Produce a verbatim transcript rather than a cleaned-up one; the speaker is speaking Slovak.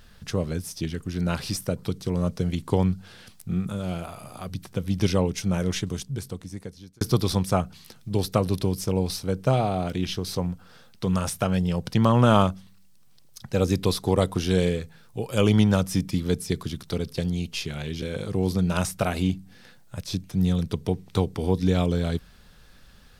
Čo vec, tiež akože nachystať to telo na ten výkon, aby teda vydržalo čo najdlhšie bez toho kyslíka. Cez toto som sa dostal do toho celého sveta a riešil som to nastavenie optimálne a teraz je to skôr akože o eliminácii tých vecí, akože, ktoré ťa ničia, je, že rôzne nástrahy, a či nie len to po, toho pohodlia, ale aj